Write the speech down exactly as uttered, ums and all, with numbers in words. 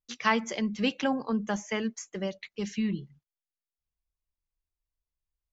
Persönlichkeitsentwicklung und das Selbstwertgefühl.